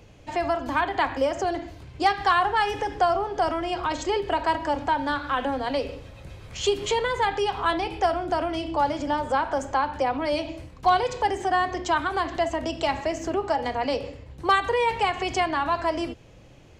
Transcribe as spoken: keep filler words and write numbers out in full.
कॅफेवर धाड टाकले असून या कारवाईत तरुण तरुणी अश्लील प्रकार करताना आढळून आले। शिक्षणासाठी अनेक तरुण तरुणी कॉलेजला जात असतात, त्यामुळे कॉलेज परिसरात चहा नाश्त्यासाठी कॅफे सुरू करण्यात आले। मात्र या कॅफेच्या नावाखाली